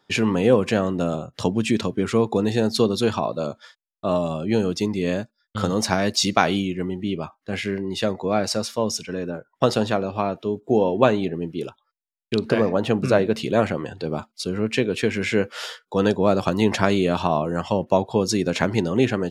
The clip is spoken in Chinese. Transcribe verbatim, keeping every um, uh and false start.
是没有这样的头部巨头，比如说国内现在做的最好的呃用友金蝶可能才几百亿人民币吧，但是你像国外 Salesforce 之类的换算下来的话都过万亿人民币了，就根本完全不在一个体量上面， 对, 对吧？所以说这个确实是国内国外的环境差异也好，然后包括自己的产品能力上面